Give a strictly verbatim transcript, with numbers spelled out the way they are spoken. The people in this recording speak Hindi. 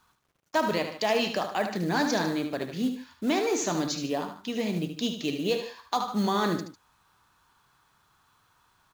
तब रेप्टाइल का अर्थ न जानने पर भी मैंने समझ लिया कि वह निक्की के लिए अपमान